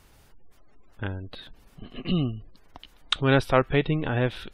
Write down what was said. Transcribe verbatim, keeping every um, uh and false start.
And when I start painting, I have